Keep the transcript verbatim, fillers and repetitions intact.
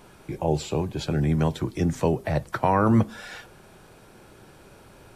Also, just send an email to info at carm.